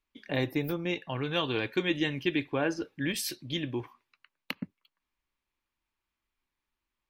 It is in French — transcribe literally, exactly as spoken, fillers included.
a été nommé en l'honneur de la comédienne québécoise Luce Guilbeault.